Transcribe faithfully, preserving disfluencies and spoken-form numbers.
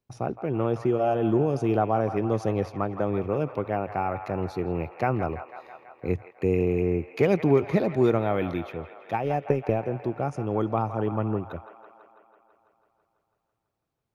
Harper no se iba a dar el lujo de seguir apareciéndose en SmackDown y Raw después cada, cada vez que anunció un escándalo. Este, ¿qué le, tuve, ¿Qué le pudieron haber dicho? Cállate, quédate en tu casa y no vuelvas a salir más nunca.